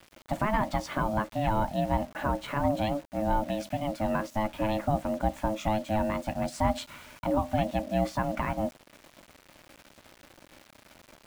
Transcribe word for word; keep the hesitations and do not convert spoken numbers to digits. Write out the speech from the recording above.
To find out just how lucky or even how challenging, we will be speaking to Master Kenny Koo from Good Feng Shui Geomantic Research and hopefully give you some guidance.